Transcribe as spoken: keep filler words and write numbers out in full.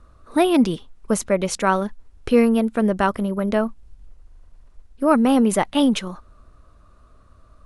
"Landy," whispered Estrella, peering in from the balcony window. "Your mammy's a angel."